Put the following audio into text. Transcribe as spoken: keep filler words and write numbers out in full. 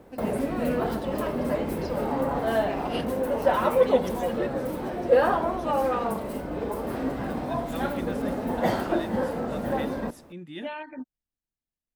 진짜 아무도 없지. 대단한 사람. Geht das nicht in dir? Ja, genau.